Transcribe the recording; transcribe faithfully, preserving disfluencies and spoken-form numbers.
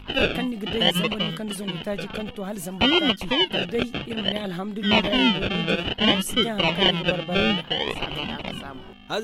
kan ni gidai zaman kan zan mutaji kan to hal zan bataji dai irin ne alhamdulillah da siya kan barbara